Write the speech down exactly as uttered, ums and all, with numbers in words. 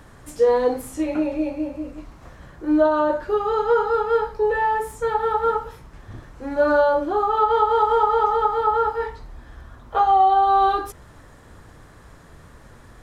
Dancing the goodness of the Lord. Oh,